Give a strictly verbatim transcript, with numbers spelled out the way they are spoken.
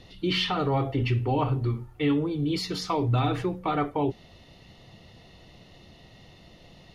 E xarope de bordo é um início saudável para qualquer